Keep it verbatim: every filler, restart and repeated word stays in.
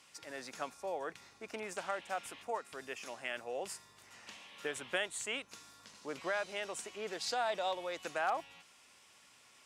And as you come forward, you can use the hardtop support for additional handholds. There's a bench seat with grab handles to either side all the way at the bow.